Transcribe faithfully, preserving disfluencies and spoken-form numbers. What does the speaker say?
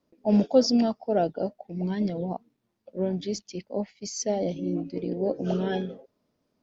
umukozi umwe wakoraga ku mwanya wa Logistic Officer yahinduriwe umwanya